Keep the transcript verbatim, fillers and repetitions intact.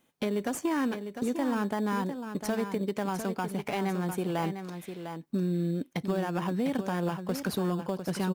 Eli tosiaan, Eli tosiaan jutellaan tänään, jutellaan tänään sovittiin jutellaan sun kanssa ehkä enemmän silleen, enemmän silleen mm, että voidaan mm, vähän vertailla, koska sulla on tosiaan